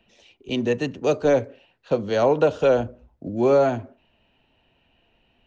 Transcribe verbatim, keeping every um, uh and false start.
En dit het ook 'n geweldige hoë